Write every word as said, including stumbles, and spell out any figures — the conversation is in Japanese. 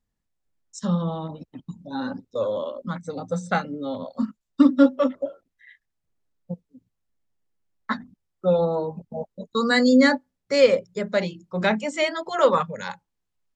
そう、皆さんと松本さんの、あと、もう大人になって、やっぱりこう学生の頃はほら、